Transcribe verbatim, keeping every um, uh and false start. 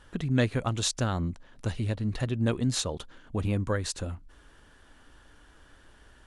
Could he make her understand that he had intended no insult when he embraced her?